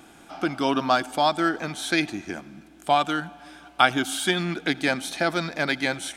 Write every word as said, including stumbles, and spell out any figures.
up and go to my father and say to him, Father, I have sinned against heaven and against